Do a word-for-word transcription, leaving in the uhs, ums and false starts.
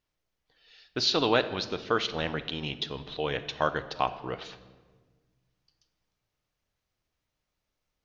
The Silhouette was the first Lamborghini to employ a Targa top roof.